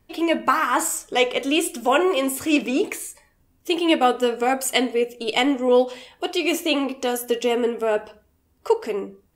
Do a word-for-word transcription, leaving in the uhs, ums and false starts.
taking a bath like at least one in three weeks. Thinking about the verbs end with en rule, what do you think does the German verb gucken